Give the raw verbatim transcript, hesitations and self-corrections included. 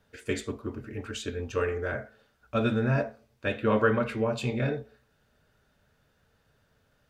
Facebook group if you're interested in joining that. Other than that, thank you all very much for watching again.